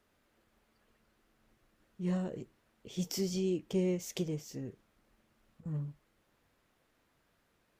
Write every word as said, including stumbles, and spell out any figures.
いや、羊系好きです。うん。